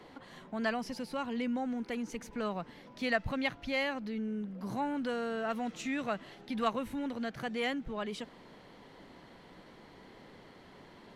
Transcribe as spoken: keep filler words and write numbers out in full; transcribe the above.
On a lancé ce soir Léman Montagne s'explore, qui est la première pierre d'une grande aventure qui doit refondre notre A D N pour aller chercher